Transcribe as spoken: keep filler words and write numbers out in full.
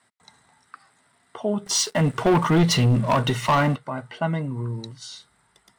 Ports and port routing are defined by plumbing rules.